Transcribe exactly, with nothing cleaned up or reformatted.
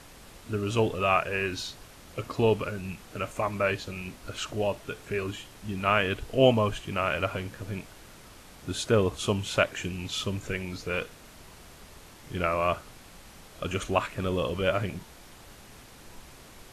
the result of that is a club and, and a fan base and a squad that feels united, almost united. I think. I think there's still some sections, some things that you know are are just lacking a little bit. I think